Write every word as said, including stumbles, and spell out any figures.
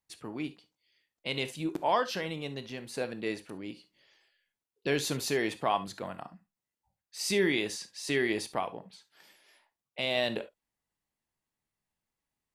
per week. And if you are training in the gym seven days per week, there's some serious problems going on. Serious, serious problems. And